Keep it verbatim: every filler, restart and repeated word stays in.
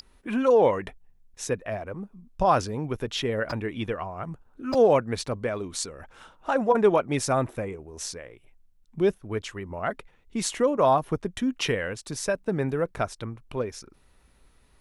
"Lord," said Adam, pausing with a chair under either arm. "Lord, Mister Bellew, sir, I wonder what Miss Anthea will say." With which remark he strode off with the two chairs to set them in their accustomed places.